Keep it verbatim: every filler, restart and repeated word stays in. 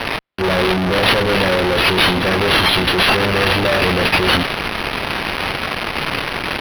La inversa de la elasticidad de sustitución es la elasticidad.